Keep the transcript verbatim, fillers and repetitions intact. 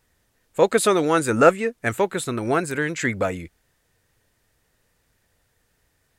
Focus on the ones that love you and focus on the ones that are intrigued by you.